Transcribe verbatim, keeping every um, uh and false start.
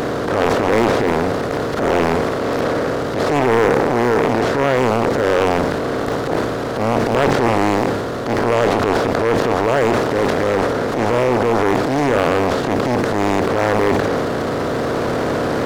conservation, um, you see we're, we're destroying uh, much of the ecological supports of life that have evolved over eons to keep the planet